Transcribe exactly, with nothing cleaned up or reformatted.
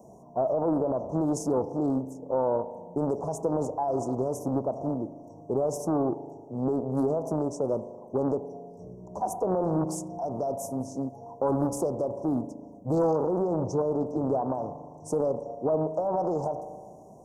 however you're gonna place your plate, or in the customer's eyes, it has to look appealing. It has to make, you have to make sure that when the customer looks at that sushi or looks at that plate, they already enjoyed it in their mind, so that whenever they have